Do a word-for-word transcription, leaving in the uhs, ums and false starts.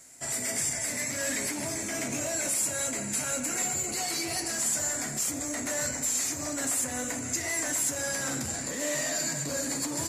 Shundan tushunasan, denasan,